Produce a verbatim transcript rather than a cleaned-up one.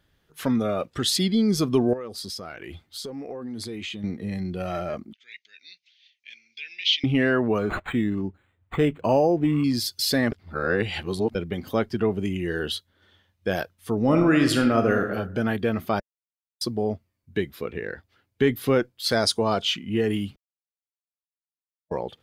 From the Proceedings of the Royal Society, some organization in uh, Great Britain, and their mission here was to take all these samples that have been collected over the years that, for one reason or another, have been identified as possible Bigfoot here. Bigfoot, Sasquatch, Yeti world.